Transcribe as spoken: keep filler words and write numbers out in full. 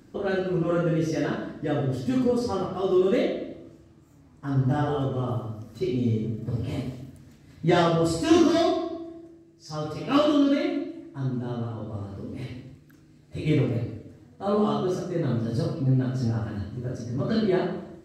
orang menurut Indonesia yang bustuko salah kau dulu deh antara apa tinggi token yang bustuko salah kau dulu deh antara apa token tinggi token. Lalu aku seperti nama jajok menang sengaja tidak sih makan dia